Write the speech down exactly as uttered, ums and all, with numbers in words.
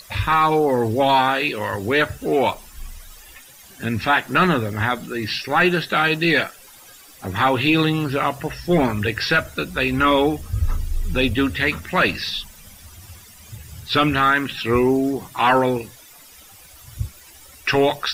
how or why or wherefore. In fact, none of them have the slightest idea of how healings are performed, except that they know they do take place, sometimes through oral talks